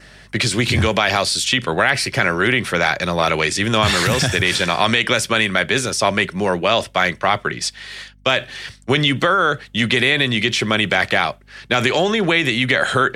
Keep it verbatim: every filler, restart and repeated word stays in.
because we can yeah. go buy houses cheaper. We're actually kind of rooting for that in a lot of ways. Even though I'm a real estate agent, I'll make less money in my business. I'll make more wealth buying properties. But when you BRRRR, you get in and you get your money back out. Now, the only way that you get hurt